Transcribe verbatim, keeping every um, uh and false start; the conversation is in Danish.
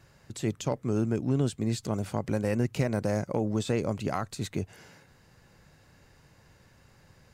til et topmøde med udenrigsministrene fra blandt andet Canada og U S A om de arktiske